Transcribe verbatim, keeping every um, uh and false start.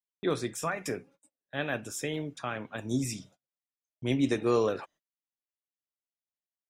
He was excited and at the same time uneasy. Maybe the girl at